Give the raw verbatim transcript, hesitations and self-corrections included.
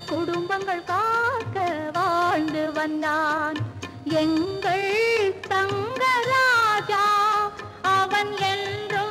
குடும்பங்கள் காக்க வாழ்ந்து வந்தான் எங்கள் தங்கராஜா. அவன் என்றும்